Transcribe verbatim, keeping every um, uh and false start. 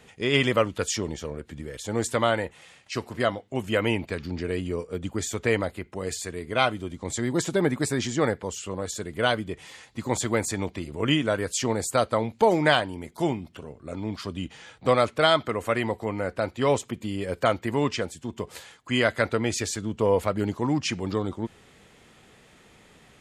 e le valutazioni sono le più diverse. Noi stamane ci occupiamo, ovviamente aggiungerei io, di questo tema che può essere gravido di conseguenze. Di questo tema e di questa decisione possono essere gravide di conseguenze notevoli. La reazione è stata un po' unanime contro l'annuncio di Donald Trump, lo faremo con tanti ospiti, tante voci. Anzitutto qui accanto a me si è seduto Fabio Nicolucci. Buongiorno Nicolucci.